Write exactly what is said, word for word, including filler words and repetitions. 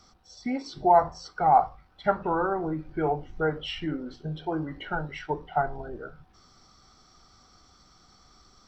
C-Squat Scott temporarily filled Fred's shoes until he returned a short time later.